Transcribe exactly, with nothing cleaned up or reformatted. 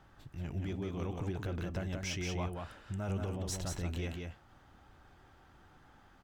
ubiegłego roku Wielka Brytania przyjęła Narodową Strategię